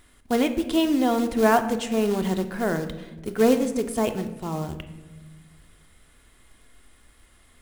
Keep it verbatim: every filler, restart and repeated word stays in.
When it became known throughout the train what had occurred, the greatest excitement followed.